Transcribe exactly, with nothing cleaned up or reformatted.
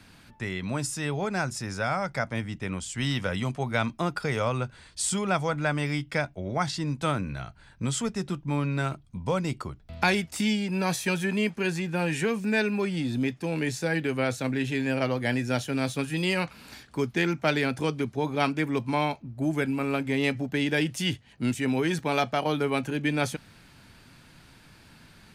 Moi, c'est Ronald César qui a invité nous suivre un programme en créole sous la voix de l'Amérique, Washington. Nous souhaitons tout le monde bonne écoute. Haïti, Nations Unies, président Jovenel Moïse, mettons un message devant l'Assemblée générale Organisation des Nations Unies, côté le parler entre autres de programme développement gouvernement gagné pour le pays d'Haïti. Monsieur Moïse prend la parole devant la tribune nationale.